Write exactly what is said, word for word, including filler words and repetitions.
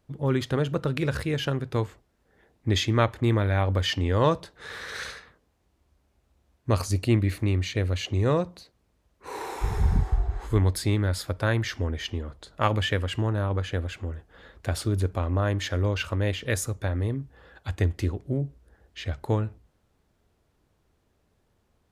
או להשתמש בתרגיל הכי ישן וטוב. נשימה פנימה לארבע שניות. מחזיקים בפנים שבע שניות. ומוציאים מהשפתיים שמונה שניות. ארבע, שבע, שמונה, ארבע, שבע, שמונה. תעשו את זה פעמיים, שלוש, חמש, עשר פעמים. אתם תראו שהכל